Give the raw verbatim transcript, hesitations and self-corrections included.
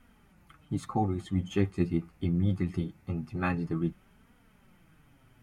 His colleagues rejected it immediately and demanded a retract.